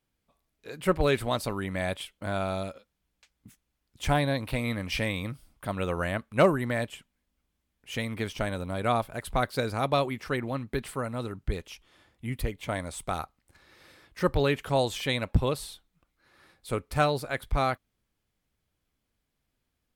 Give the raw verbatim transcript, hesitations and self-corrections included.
Triple H wants a rematch. Uh, Chyna and Kane and Shane come to the ramp. No rematch. Shane gives Chyna the night off. X-Pac says, how about we trade one bitch for another bitch? You take Chyna's spot. Triple H calls Shane a puss. So tells X-Pac